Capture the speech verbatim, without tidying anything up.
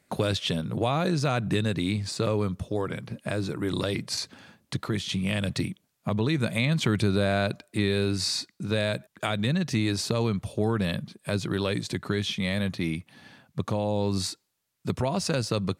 Question: why is identity so important as it relates to Christianity? I believe the answer to that is that identity is so important as it relates to Christianity because the process of